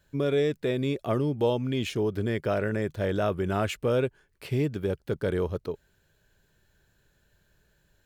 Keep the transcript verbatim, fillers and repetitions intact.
રે તેની અણુ બોમ્બની શોધને કારણે થયેલા વિનાશ પર ખેદ વ્યક્ત કર્યો હતો.